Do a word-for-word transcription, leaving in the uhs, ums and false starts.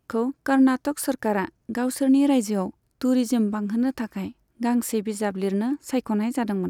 खौ कर्नाटक सोरखारा गावसोरनि रायजोआव टुरिज्म बांहोनो थाखाय गांसे बिजाब लिरनो सायख'नाय जादोंमोन।